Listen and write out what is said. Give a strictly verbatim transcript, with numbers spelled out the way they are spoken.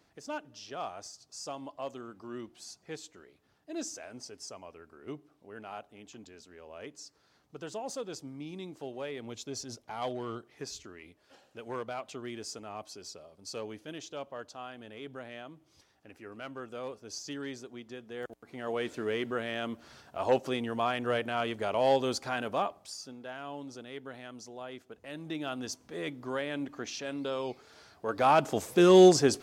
It's not just some other group's history. In a sense, it's some other group. We're not ancient Israelites. But there's also this meaningful way in which this is our history that we're about to read a synopsis of. And so we finished up our time in Abraham. And if you remember, though, the series that we did there, working our way through Abraham, uh, hopefully in your mind right now, you've got all those kind of ups and downs in Abraham's life, but ending on this big, grand crescendo where God fulfills his